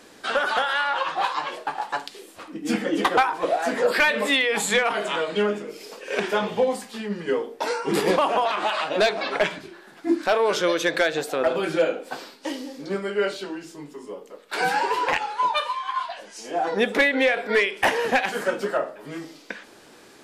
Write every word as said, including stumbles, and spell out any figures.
Тихо, тихо. Уходи, все. Тамбовский мел. Хорошее очень качество. Обожаю. Ненавязчивый синтезатор. Неприметный. Тихо, тихо.